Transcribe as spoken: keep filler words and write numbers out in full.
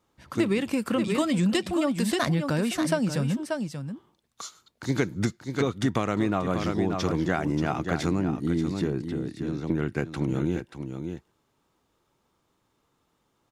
근데 그, 왜 이렇게 그럼 이거는 윤 대통령 뜻은 아닐까요? 흉상 이전은? 흉상 이전은? 그러니까 늦기 바람이 나가지고 저런 게 아니냐. 아까 저는 이 저, 저, 윤석열 대통령이 대통령이